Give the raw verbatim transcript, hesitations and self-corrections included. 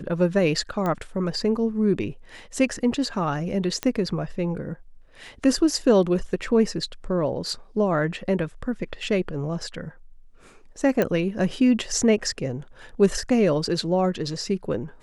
of a vase carved from a single ruby, six inches high and as thick as my finger. This was filled with the choicest pearls, large and of perfect shape and luster. Secondly, a huge snakeskin, with scales as large as a sequin,